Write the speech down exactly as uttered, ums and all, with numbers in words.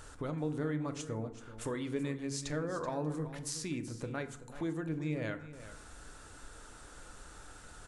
trembled very much, though, for even in his terror Oliver could see that the knife quivered in the air.